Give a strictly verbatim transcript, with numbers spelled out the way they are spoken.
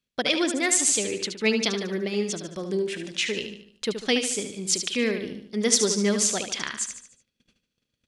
but it was necessary to bring down the remains of the balloon from the tree, to place it in security, and this was no slight task.